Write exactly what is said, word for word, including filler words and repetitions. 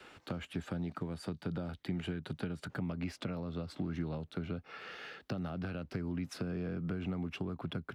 tá Štefánikova sa teda tým, že je to teraz taká magistrála, zaslúžila o to, že tá nádhera tej ulice je bežnému človeku tak